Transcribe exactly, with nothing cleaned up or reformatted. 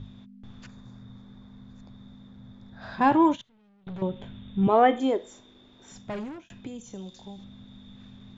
Хороший анекдот, молодец, споешь песенку.